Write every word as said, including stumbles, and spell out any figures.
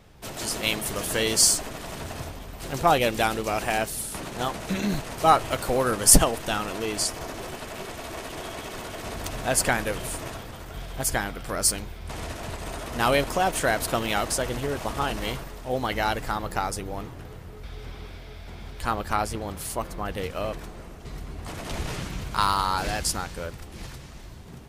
Just aim for the face. And probably get him down to about half. No, about a quarter of his health down at least. That's kind of that's kind of depressing. Now we have claptraps coming out because I can hear it behind me. Oh my god, a kamikaze one. Kamikaze one fucked my day up. Ah, that's not good.